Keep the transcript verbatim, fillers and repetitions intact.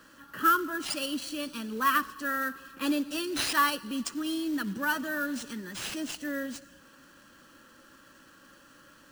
conversation and laughter and an insight between the brothers and the sisters